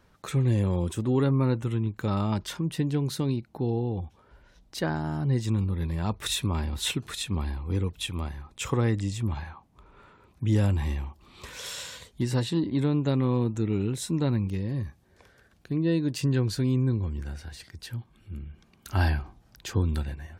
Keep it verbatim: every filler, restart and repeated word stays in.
그러네요. 저도 오랜만에 들으니까 참 진정성 있고 짠해지는 노래네요. 아프지 마요. 슬프지 마요. 외롭지 마요. 초라해지지 마요. 미안해요. 이 사실 이런 단어들을 쓴다는 게 굉장히 그 진정성이 있는 겁니다. 사실 그렇죠? 음. 아유 좋은 노래네요.